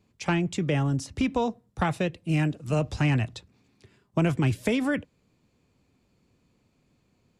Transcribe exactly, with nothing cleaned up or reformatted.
trying to balance people, profit, and the planet. One of my favorite